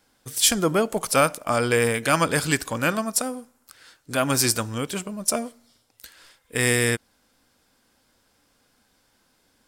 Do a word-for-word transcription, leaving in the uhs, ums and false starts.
רציתי שנדבר פה קצת על, גם על איך להתכונן למצב, גם איזה הזדמנויות יש במצב.